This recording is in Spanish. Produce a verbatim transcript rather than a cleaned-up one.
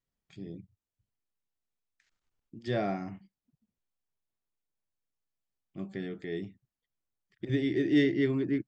Ok. Ya, ok, ok. Y, y, y, y- y-